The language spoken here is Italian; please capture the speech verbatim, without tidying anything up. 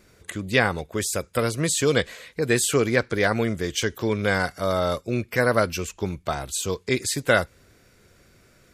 Chiudiamo questa trasmissione e adesso riapriamo invece con uh, un Caravaggio scomparso, e si tratta